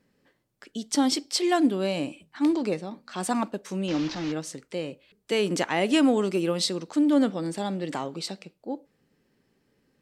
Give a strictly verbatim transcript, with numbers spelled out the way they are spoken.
그 이천십칠 년도에 한국에서 가상화폐 붐이 엄청 일었을 때 그때 이제 알게 모르게 이런 식으로 큰 돈을 버는 사람들이 나오기 시작했고